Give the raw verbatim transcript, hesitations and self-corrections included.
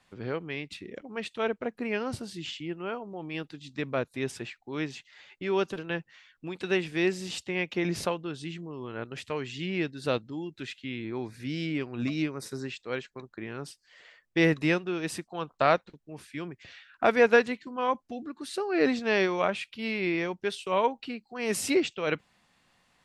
Realmente, é uma história para criança assistir, não é um momento de debater essas coisas. E outra, né? Muitas das vezes tem aquele saudosismo, a nostalgia dos adultos que ouviam, liam essas histórias quando criança, perdendo esse contato com o filme. A verdade é que o maior público são eles, né? Eu acho que é o pessoal que conhecia a história.